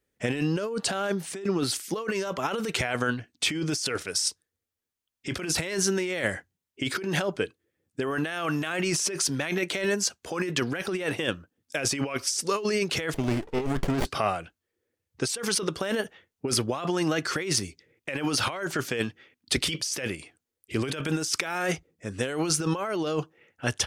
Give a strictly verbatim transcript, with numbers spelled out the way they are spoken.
and in no time Finn was floating up out of the cavern to the surface. He put his hands in the air. He couldn't help it. There were now ninety-six magnet cannons pointed directly at him as he walked slowly and carefully over to his pod. The surface of the planet was wobbling like crazy, and it was hard for Finn to keep steady. He looked up in the sky, and there was the Marlow, a